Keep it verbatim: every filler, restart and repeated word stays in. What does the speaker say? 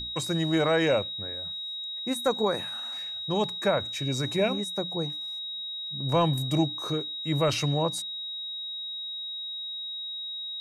просто невероятное. Есть такой. Ну вот как, через океан? Есть такой. Вам вдруг и вашему отцу